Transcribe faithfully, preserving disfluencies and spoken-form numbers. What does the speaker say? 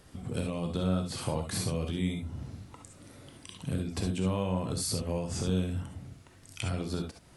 ارادت، خاکساری، التجا، استغاثه، عرض